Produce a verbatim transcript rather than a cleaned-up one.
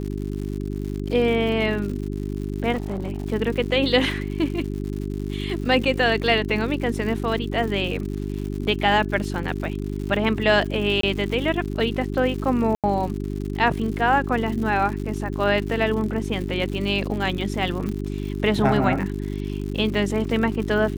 Eh, Pértale, yo creo que Taylor. Más que todo, claro, tengo mis canciones favoritas de, de cada persona, pues. Por ejemplo, eh, de Taylor, ahorita estoy como afincada con las nuevas que sacó del álbum reciente. Ya tiene un año ese álbum, pero son Ajá. muy buenas. Entonces estoy más que todo